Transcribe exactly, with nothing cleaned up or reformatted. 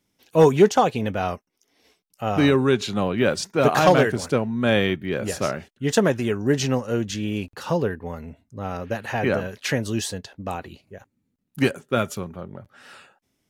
Oh, you're talking about uh, the original. Yes, the, the iMac is still made. Yes, yes, sorry. You're talking about the original O G colored one uh, that had yeah. the translucent body. Yeah, yeah, that's what I'm talking about.